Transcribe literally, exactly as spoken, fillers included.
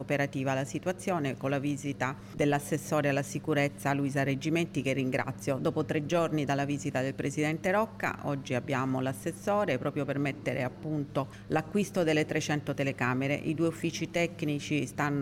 Operativa la situazione con la visita dell'assessore alla sicurezza Luisa Reggimenti, che ringrazio. Dopo tre giorni dalla visita del presidente Rocca, oggi abbiamo l'assessore proprio per mettere a punto l'acquisto delle trecento telecamere. I due uffici tecnici stanno